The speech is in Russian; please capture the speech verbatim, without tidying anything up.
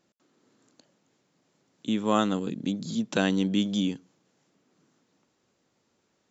иваново беги таня беги